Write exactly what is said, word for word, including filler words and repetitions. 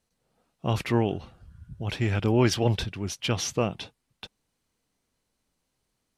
After all, what he had always wanted was just that.